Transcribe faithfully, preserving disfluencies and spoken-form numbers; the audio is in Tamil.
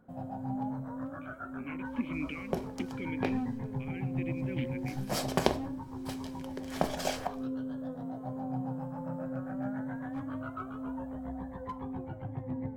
நடத்துகின்றான் துக்கமிதில் ஆழ்ந்திருந்த உலகை.